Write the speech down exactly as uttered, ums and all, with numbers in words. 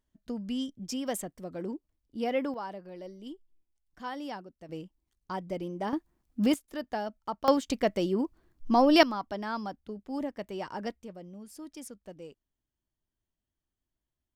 ಮತ್ತು ಬಿ ಜೀವಸತ್ವಗಳು ಎರಡು ವಾರಗಳಲ್ಲಿ ಖಾಲಿಯಾಗುತ್ತವೆ, ಆದ್ದರಿಂದ ವಿಸ್ತೃತ ಅಪೌಷ್ಟಿಕತೆಯು ಮೌಲ್ಯಮಾಪನ ಮತ್ತು ಪೂರಕತೆಯ ಅಗತ್ಯವನ್ನು ಸೂಚಿಸುತ್ತದೆ.